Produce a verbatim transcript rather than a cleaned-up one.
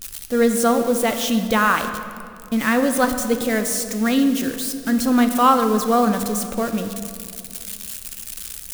The result was that she died, and I was left to the care of strangers until my father was well enough to support me.